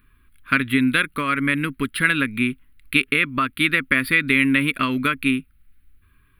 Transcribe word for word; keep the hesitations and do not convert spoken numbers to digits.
ਹਰਜਿੰਦਰ ਕੌਰ ਮੈਨੂੰ ਪੁੱਛਣ ਲੱਗੀ ਕਿ ਇਹ ਬਾਕੀ ਦੇ ਪੈਸੇ ਦੇਣ ਨਹੀਂ ਆਊਗਾ ਕੀ?